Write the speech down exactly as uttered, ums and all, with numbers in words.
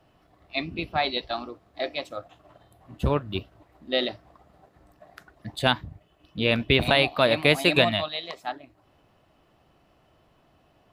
M P five देता हूँ, रुक एक छोड़ छोड़ दी, ले ले। अच्छा ये एम पी फाइव का कैसी गन है? ले ले साले